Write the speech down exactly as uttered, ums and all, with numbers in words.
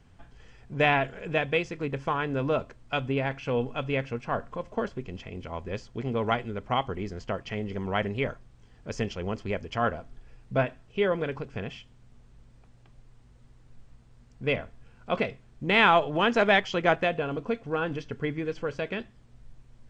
that that basically define the look of the actual of the actual chart. Of course we can change all this. We can go right into the properties and start changing them right in here, essentially, once we have the chart up. But here I'm going to click Finish. There. Okay, now once I've actually got that done, I'm going to click Run just to preview this for a second.